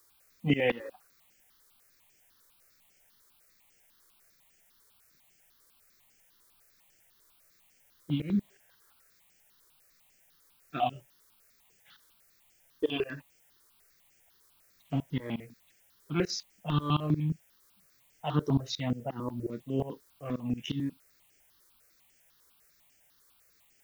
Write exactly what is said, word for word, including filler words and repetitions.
Iya, iya. Mhm. Heeh. Iya. Oke. Terus, mmm, apa tuh Mas yang kalau buat lo, eee, mungkin